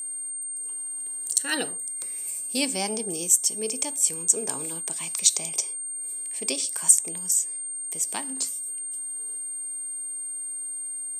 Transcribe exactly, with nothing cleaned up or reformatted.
Hallo, hier werden demnächst Meditationen zum Download bereitgestellt. Für dich kostenlos. Bis bald.